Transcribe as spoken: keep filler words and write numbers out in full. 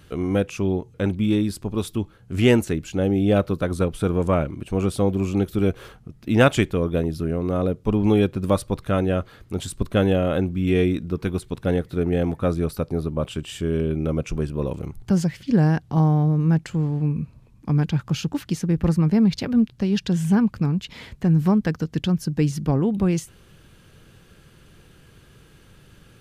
meczu N B A jest po prostu więcej, przynajmniej ja to tak zaobserwowałem. Być może są drużyny, które inaczej to organizują, no ale porównuję te dwa spotkania, znaczy spotkania N B A do tego spotkania, które miałem okazję ostatnio zobaczyć na meczu baseballowym. To za chwilę o meczu o meczach koszykówki sobie porozmawiamy. Chciałabym tutaj jeszcze zamknąć ten wątek dotyczący baseballu, bo jest